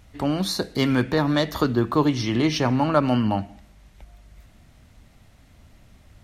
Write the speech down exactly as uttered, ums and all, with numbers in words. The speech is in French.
Réponse et me permettre de corriger légèrement l'amendement.